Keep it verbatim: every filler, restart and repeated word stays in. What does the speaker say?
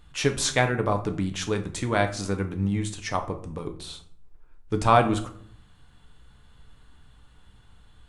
Chips scattered about the beach lay the two axes that had been used to chop up the boats. The tide was